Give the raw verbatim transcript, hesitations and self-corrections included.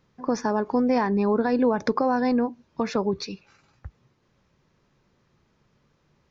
Bertako zabalkundea neurgailu hartuko bagenu, oso gutxi.